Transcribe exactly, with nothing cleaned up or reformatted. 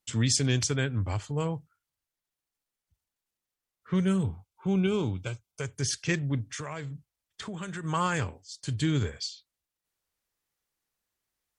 recent incident in Buffalo? Who knew? Who knew that, that this kid would drive two hundred miles to do this?